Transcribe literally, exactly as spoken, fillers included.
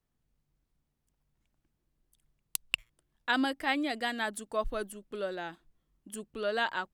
Ame kae nye Ghana dukɔ ƒe dukplɔla? Dukplɔla